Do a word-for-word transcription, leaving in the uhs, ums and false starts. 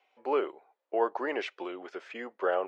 Blue, or greenish blue with a few brown